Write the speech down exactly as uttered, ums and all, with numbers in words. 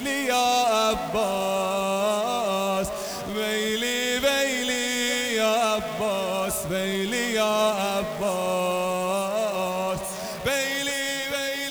لي يا عباس ويلي ويلي يا عباس ويلي يا عباس